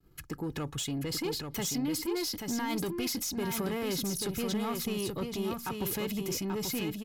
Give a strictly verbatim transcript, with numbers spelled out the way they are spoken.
τρόπου σύνδεσης, θα συνέστηνες να εντοπίσει τις συμπεριφορές με τις οποίες νιώθει ότι αποφεύγει τη σύνδεση.